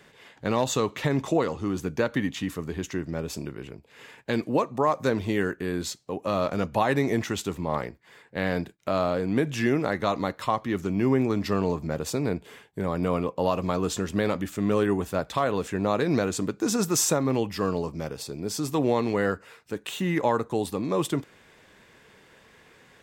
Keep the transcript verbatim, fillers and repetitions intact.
and also Ken Coyle, who is the deputy chief of the History of Medicine Division. And what brought them here is uh, an abiding interest of mine. And uh, in mid-June, I got my copy of the New England Journal of Medicine. And, you know, I know a lot of my listeners may not be familiar with that title if you're not in medicine, but this is the seminal journal of medicine. This is the one where the key articles, the most important